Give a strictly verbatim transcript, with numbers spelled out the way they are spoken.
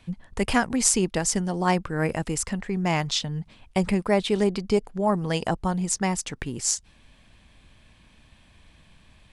The Count received us in the library of his country mansion and congratulated Dick warmly upon his masterpiece.